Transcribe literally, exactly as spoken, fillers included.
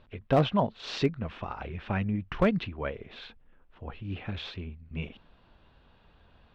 It does not signify if I knew twenty ways, for he has seen me.